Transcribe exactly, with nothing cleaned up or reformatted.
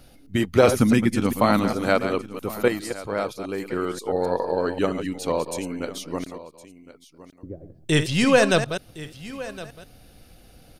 be blessed to make it to the finals and have the, the face perhaps the Lakers or or a young Utah team that's running. If you end up, if you end up.